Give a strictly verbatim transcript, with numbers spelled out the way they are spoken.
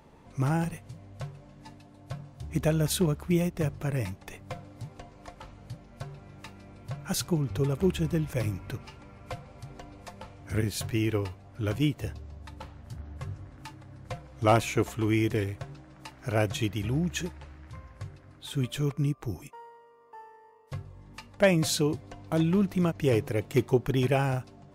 mare e dalla sua quiete apparente. Ascolto la voce del vento, respiro la vita, lascio fluire raggi di luce sui giorni bui. Penso all'ultima pietra che coprirà